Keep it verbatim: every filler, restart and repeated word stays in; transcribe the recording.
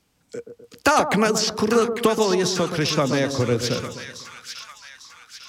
Tak, na skórę jest określane jako rezerwa.